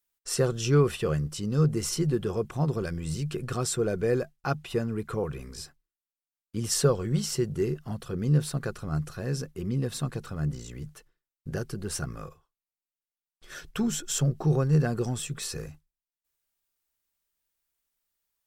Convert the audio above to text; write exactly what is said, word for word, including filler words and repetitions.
Sergio Fiorentino décide de reprendre la musique grâce au label Appian Recordings. Il sort huit C D entre mille neuf cent quatre-vingt-treize et mille neuf cent quatre-vingt-dix-huit, date de sa mort. Tous sont couronnés d'un grand succès.